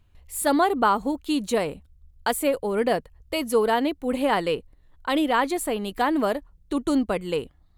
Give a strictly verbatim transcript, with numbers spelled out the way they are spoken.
समरबाहू की जय असे ओरडत ते जोराने पुढे आले आणि राजसैनिकांवर तुटून पडले.